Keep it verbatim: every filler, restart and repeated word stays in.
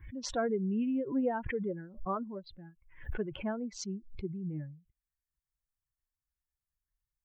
to start immediately after dinner on horseback for the county seat to be married.